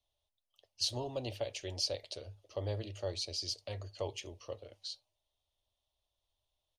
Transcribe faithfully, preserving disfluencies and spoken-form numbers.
The small manufacturing sector primarily processes agricultural products.